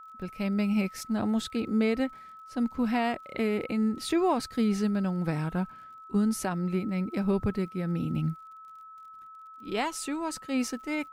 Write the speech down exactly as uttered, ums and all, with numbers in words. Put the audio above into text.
campingheksen, og måske Mette, som kunne have øh, en syvårskrise med nogle værter, uden sammenligning. Jeg håber, det giver mening. Ja, syvårskrise, det